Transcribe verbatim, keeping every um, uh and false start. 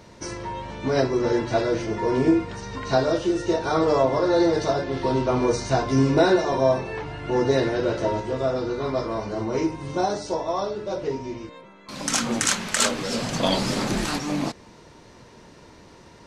ما امروز داریم تلاش میکنیم، تلاشی است که امر آقا رو داریم اطاعت میکنیم و مستقیما آقا مورد عنایت و توجه قرار دادن و راهنمایی و سوال و پیگیری.